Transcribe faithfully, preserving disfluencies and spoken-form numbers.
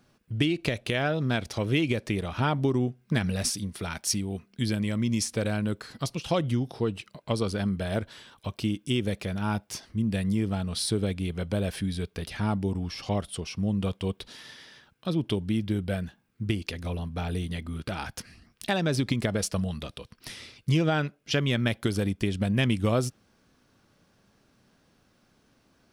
Béke kell, mert ha véget ér a háború, nem lesz infláció, üzeni a miniszterelnök. Azt most hagyjuk, hogy az az ember, aki éveken át minden nyilvános szövegébe belefűzött egy háborús, harcos mondatot, az utóbbi időben békegalambá lényegült át. Elemezzük inkább ezt a mondatot. Nyilván semmilyen megközelítésben nem igaz,